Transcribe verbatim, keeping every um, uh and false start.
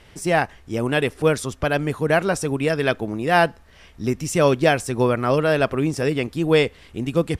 y aunar esfuerzos para mejorar la seguridad de la comunidad. Leticia Ollarse, gobernadora de la provincia de Yanquihue, indicó que